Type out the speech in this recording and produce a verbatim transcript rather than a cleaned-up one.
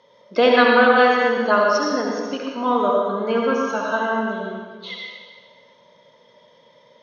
They number less than thousand and speak Molo, a Nilo-Saharan language.